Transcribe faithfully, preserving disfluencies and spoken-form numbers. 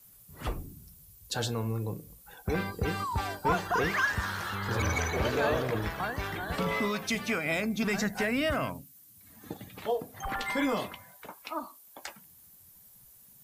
자신 없는 건 에? 에? 에? 에? 우쭈쭈 엔주 되셨잖아요. 어? 캐리나. 어.